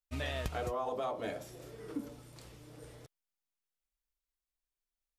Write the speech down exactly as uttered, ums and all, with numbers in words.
Math. I know all about math.